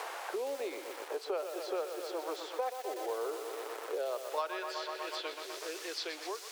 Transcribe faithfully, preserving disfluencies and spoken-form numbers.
Kuni. It's a it's a it's a respectful word, uh, but it's it's a it's a word